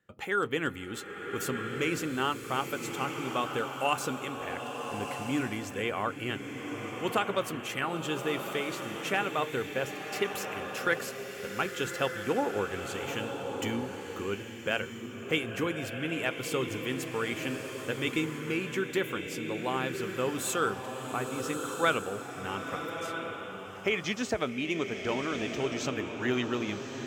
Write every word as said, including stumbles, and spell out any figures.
A pair of interviews with some amazing nonprofits talking about their awesome impact in the communities they are in. We'll talk about some challenges they've faced and chat about their best tips and tricks that might just help your organization do good better. Hey, enjoy these mini episodes of inspiration that make a major difference in the lives of those served by these incredible nonprofits. Hey, did you just have a meeting with a donor and they told you something really, really important?